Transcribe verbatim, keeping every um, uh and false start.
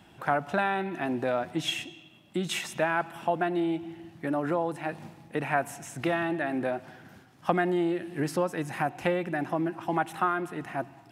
require plan and uh, each each step, how many you know rows has, it has scanned, and uh, how many resources it had taken, and how, how much time it had